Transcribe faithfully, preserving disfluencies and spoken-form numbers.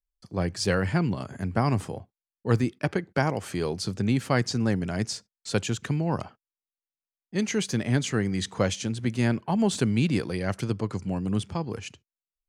like Zarahemla and Bountiful, or the epic battlefields of the Nephites and Lamanites, such as Cumorah? Interest in answering these questions began almost immediately after the Book of Mormon was published.